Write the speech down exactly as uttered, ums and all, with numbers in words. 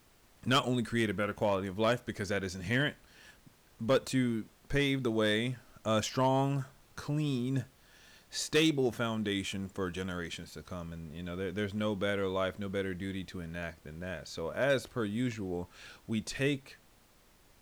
not only create a better quality of life, because that is inherent, but to pave the way, a strong, clean, stable foundation for generations to come. And you know, there, there's no better life, no better duty to enact than that. So as per usual, we take